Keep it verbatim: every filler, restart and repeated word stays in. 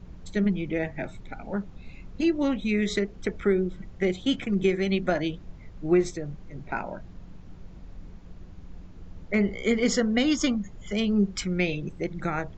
and you don't have power, he will use it to prove that he can give anybody wisdom and power. And it is an amazing thing to me that God